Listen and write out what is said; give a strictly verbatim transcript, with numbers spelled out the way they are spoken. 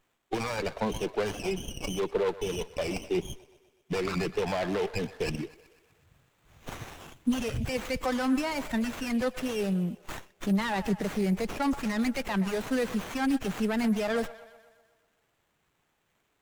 una de las consecuencias, y yo creo que los países deben de tomarlo en serio. Mire, desde Colombia están diciendo que, que nada, que el presidente Trump finalmente cambió su decisión y que se iban a enviar a los